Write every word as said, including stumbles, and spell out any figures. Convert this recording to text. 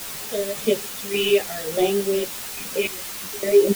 history, our language is very important.